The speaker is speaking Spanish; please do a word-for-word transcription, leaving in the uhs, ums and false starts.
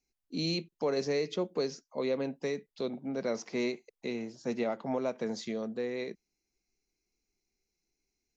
Y por ese hecho, pues obviamente tú entenderás que eh, se lleva como la atención de